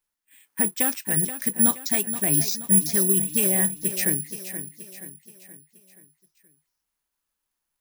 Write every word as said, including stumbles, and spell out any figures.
Her judgment could not take place until we hear the truth.